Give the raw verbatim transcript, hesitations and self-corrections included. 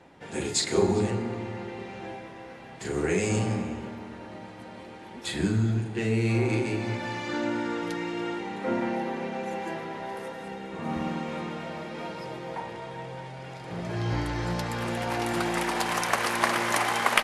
that it's going to rain today.